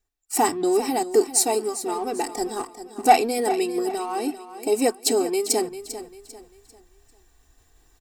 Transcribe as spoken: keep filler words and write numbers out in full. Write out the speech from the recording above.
phản đối hay là tự xoay ngược nó về bản thân họ. Vậy nên là mình mới nói cái việc trở nên trần